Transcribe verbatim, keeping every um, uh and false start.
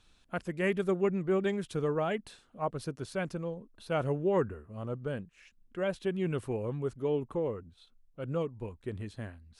At the gate of the wooden buildings to the right, opposite the sentinel, sat a warder on a bench, dressed in uniform with gold cords, a notebook in his hands.